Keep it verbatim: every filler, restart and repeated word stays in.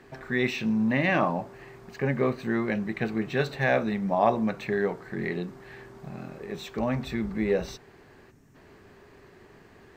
creation now, it's going to go through, and because we just have the model material created, uh, it's going to be a